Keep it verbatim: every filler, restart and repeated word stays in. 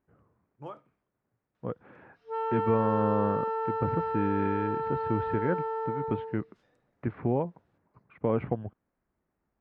Ouais. Ouais. Et ben, et ben ça c'est ça c'est aussi réel, t'as vu, parce que des fois, je parle, je prends mon